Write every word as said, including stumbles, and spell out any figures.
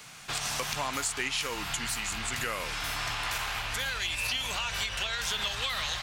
The promise they showed two seasons ago. Very few hockey players in the world